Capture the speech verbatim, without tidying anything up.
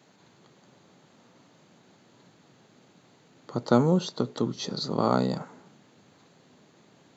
потому что туча злая